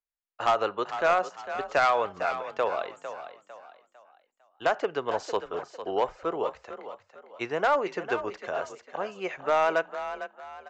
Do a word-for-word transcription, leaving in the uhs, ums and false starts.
هذا البودكاست بالتعاون مع محتوايز. لا تبدأ من الصفر ووفر وقتك. إذا ناوي تبدأ بودكاست ريح بالك